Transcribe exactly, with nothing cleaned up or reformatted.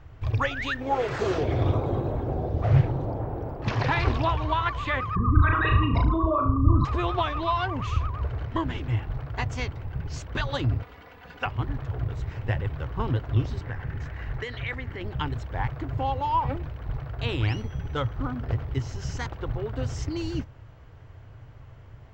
Raging whirlpool. Tangs won't launch it. Spill my lunch. Mermaid Man, that's it. Spilling. The hunter told us that if the hermit loses balance, then everything on its back could fall off. And the hermit is susceptible to sneeze.